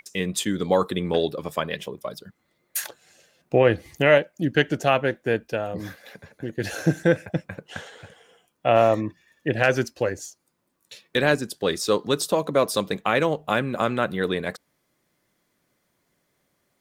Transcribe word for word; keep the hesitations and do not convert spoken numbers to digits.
into the marketing mold of a financial advisor? Boy, all right. You picked a topic that um, we could, um, it has its place. It has its place. So let's talk about something. I don't, I'm, I'm not nearly an expert